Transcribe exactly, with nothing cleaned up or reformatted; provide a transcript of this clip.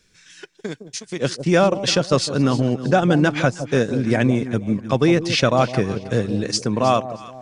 شوفي، اختيار شخص أنه دائما نبحث يعني قضية الشراكة، الاستمرار